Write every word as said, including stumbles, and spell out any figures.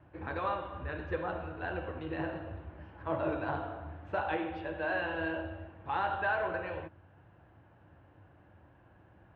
பகவான் நினைச்ச மாதிரி பண்ணினார், அவ்வளவுதான். ச ஐட்சத பார்த்தார் உடனே